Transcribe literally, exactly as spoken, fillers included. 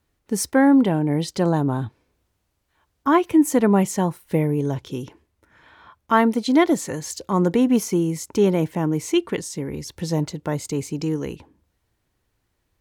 The Sperm Donor's Dilemma. I consider myself very lucky. I'm the geneticist on the B B C's D N A Family Secrets series presented by Stacey Dooley.